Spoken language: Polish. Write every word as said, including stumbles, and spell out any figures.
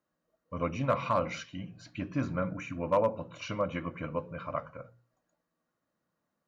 Rodzina Halszki z pietyzmem usiłowała podtrzymać jego pierwotny charakter.